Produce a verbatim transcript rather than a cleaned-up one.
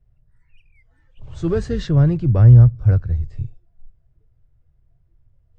सुबह से शिवानी की बाईं आंख फड़क रही थी।